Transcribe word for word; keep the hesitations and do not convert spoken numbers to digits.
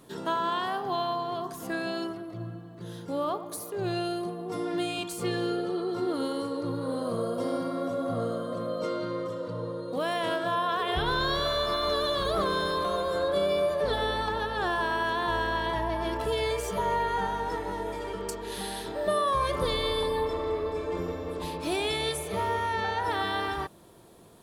I walk through, walk through me too. Well, I only like his hat more than his hat.